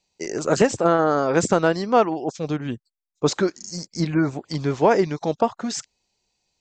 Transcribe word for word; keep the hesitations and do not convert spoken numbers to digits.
et reste un, reste un animal au, au fond de lui. Parce que il, il le, vo- il ne voit et ne compare que ce